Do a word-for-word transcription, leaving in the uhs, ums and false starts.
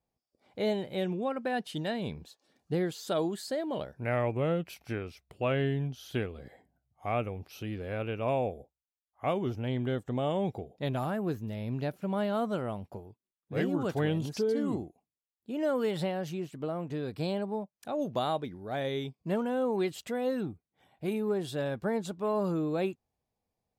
And and what about your names? They're so similar. Now that's just plain silly. I don't see that at all. I was named after my uncle. And I was named after my other uncle. They, they were, were twins, twins too. too. You know this house used to belong to a cannibal? Oh, Bobby Ray. No, no, it's true. He was a principal who ate